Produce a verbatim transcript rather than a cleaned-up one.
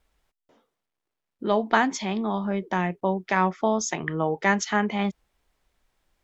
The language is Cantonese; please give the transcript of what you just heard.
老闆請我去大埔滘科城路間餐廳